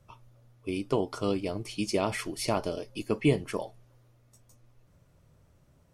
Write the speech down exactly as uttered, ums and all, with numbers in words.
为豆科羊蹄甲属下的一个变种。